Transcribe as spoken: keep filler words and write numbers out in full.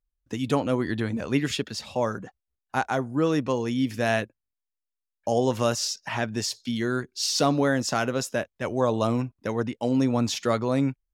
that you don't know what you're doing, that leadership is hard. I, I really believe that all of us have this fear somewhere inside of us that that we're alone, that we're the only ones struggling.